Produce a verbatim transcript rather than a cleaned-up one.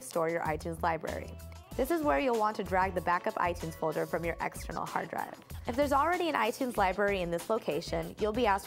store your iTunes library. This is where you'll want to drag the backup iTunes folder from your external hard drive. If there's already an iTunes library in this location, you'll be asked